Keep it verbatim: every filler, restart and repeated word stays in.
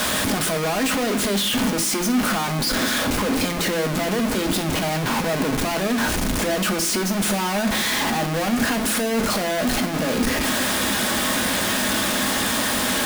Stuff a large whitefish with seasoned crumbs, put into a buttered baking pan, rub with butter, dredge with seasoned flour, add one cupful of claret, and bake.